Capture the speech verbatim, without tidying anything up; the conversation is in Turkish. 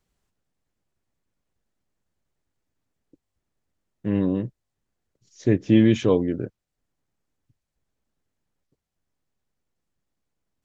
Hı. Se- T V show gibi.